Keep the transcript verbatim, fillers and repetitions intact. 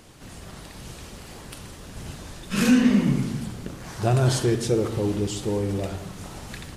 Danas te je crkva udostojila